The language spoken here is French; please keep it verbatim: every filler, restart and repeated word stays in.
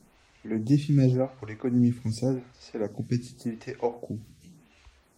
Le défi majeur pour l'économie française, c'est la compétitivité hors coût.